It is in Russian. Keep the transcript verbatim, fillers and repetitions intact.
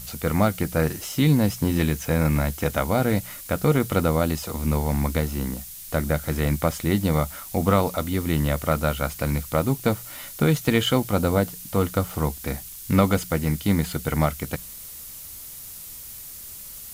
супермаркета сильно снизили цены на те товары, которые продавались в новом магазине. Тогда хозяин последнего убрал объявление о продаже остальных продуктов, то есть решил продавать только фрукты. Но господин Ким из супермаркета